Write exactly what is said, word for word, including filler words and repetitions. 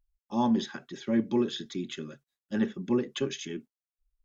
Armies had to throw bullets at each other, and if a bullet touched you,